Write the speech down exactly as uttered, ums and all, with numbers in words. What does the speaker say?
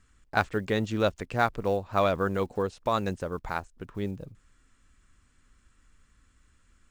After Genji left the capital, however, no correspondence ever passed between them.